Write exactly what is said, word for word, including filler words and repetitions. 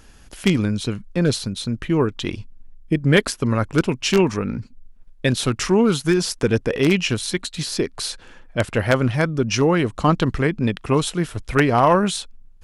feelings of innocence and purity. It makes them like little children. And so true is this that at the age of sixty-six, after having had the joy of contemplating it closely for three hours,